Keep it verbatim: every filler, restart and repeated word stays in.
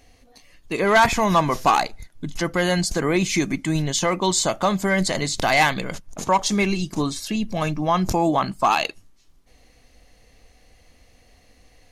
The irrational number pi, which represents the ratio between a circle's circumference and its diameter, approximately equals three point one four one five.